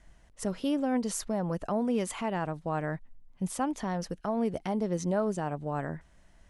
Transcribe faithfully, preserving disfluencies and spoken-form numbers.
So he learned to swim with only his head out of water, and sometimes with only the end of his nose out of water.